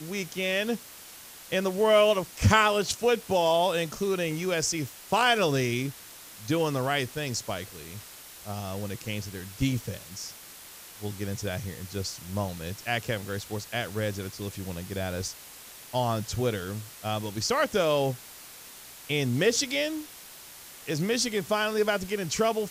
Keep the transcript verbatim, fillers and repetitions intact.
weekend in the world of college football, including U S C finally doing the right thing, Spike Lee, uh, when it came to their defense. We'll get into that here in just a moment. At Kevin Gray Sports, at Reds at Atul if you want to get at us on Twitter. Uh, but we start, though, in Michigan. Is Michigan finally about to get in trouble